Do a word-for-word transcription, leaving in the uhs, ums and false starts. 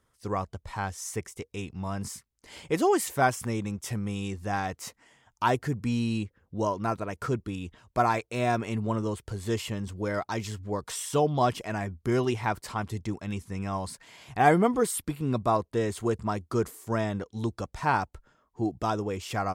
throughout the past six to eight months. It's always fascinating to me that I could be, well, not that I could be, but I am in one of those positions where I just work so much and I barely have time to do anything else. And I remember speaking about this with my good friend Luca Papp, who, by the way, shout out